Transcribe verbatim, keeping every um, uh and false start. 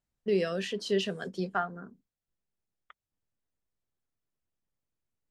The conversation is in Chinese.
旅游是去什么地方呢？